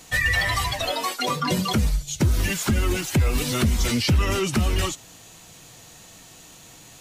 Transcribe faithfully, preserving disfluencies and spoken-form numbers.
Spooky, scary skeletons and shivers down your